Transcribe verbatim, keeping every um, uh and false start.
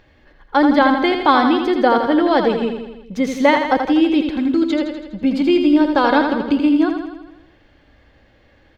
अनजांते पानी च दाखल होआ दे हे जिसलै अति दी ठंडु च बिजली दियां तारां त्रुट्टी गेइयां।